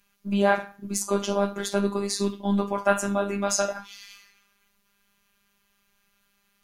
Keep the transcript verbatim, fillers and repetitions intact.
Bihar, bizkotxo bat prestatuko dizut ondo portatzen baldin bazara.